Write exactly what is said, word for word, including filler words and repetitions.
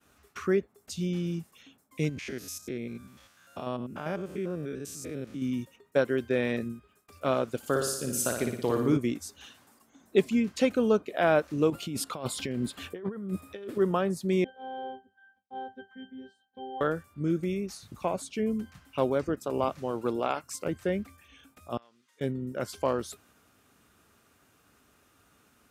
pretty interesting. Um, I have a feeling that this is going to be better than uh, the first and second Thor movies. If you take a look at Loki's costumes, it, rem it reminds me of uh, the previous Thor movies costume. However, it's a lot more relaxed, I think. Um, and as far as